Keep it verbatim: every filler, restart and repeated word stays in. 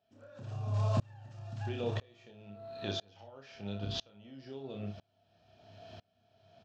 Relocation is harsh and it's unusual, and